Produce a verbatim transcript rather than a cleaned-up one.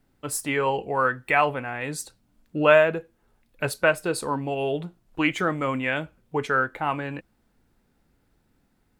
steel or galvanized, lead, asbestos or mold, bleach or ammonia, which are common.